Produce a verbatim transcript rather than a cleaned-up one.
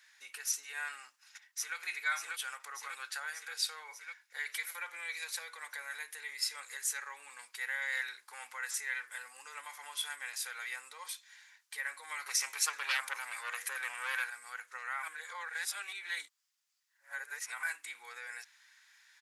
y que sigan, sí lo criticaban sí mucho, ¿no? Pero sí cuando lo, Chávez sí empezó, sí eh, ¿qué fue lo primero que hizo Chávez con los canales de televisión? El Cerro uno, que era el, como por decir, el, el uno de los más famosos en Venezuela. Habían dos que eran como los que siempre se peleaban por las mejores telenovelas, los mejores programas, o resonible, es más antiguo de Venezuela.